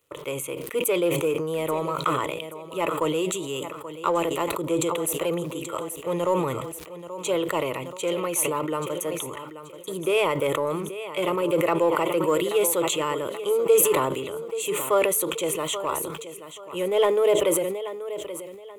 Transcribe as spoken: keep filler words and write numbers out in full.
Câți elevi de etnie romă are, iar colegii ei au arătat cu degetul spre Mitică, un român, cel care era cel mai slab la învățătură. Ideea de rom era mai degrabă o categorie socială indezirabilă și fără succes la școală. Ionela nu reprezentă